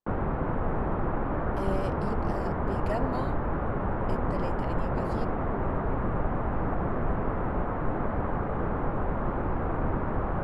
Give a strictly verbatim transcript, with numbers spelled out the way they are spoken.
آآ يبقى بيجمّع التلاتة، يعني يبقى في